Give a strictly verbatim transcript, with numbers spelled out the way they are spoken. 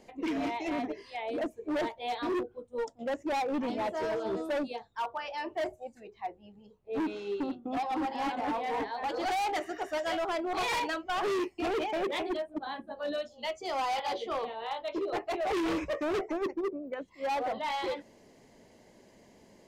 gaskiya irin ya ce sosai. Akwai yan face it with Habibi. Yan amarya da ango. Wace ne da suka sagalo hannu hakan nan ba? Zaki ga su ba an sagalo shi. Na cewa ya ga show. Ya ga show. Gaskiya da.